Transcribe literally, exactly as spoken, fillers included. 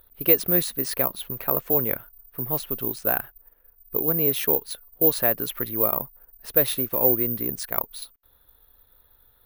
He gets most of his scouts from California, from hospitals there, but when he is short, horsehair does pretty well, especially for old Indian scalps.